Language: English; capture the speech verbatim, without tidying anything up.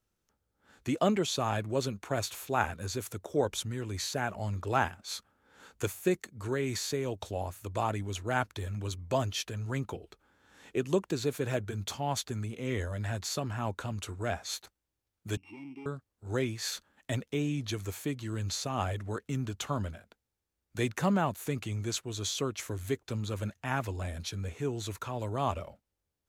The underside wasn't pressed flat as if the corpse merely sat on glass. The thick gray sailcloth the body was wrapped in was bunched and wrinkled. It looked as if it had been tossed in the air and had somehow come to rest. The gender, race, and age of the figure inside were indeterminate. They'd come out thinking this was a search for victims of an avalanche in the hills of Colorado.